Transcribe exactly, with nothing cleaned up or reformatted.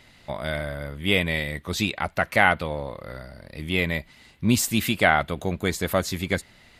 eh, viene così attaccato eh, e viene mistificato con queste falsificazioni.